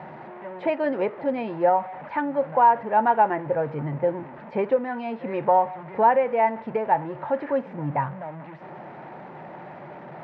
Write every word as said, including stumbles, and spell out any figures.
최근 웹툰에 이어 창극과 드라마가 만들어지는 등 재조명에 힘입어 부활에 대한 기대감이 커지고 있습니다.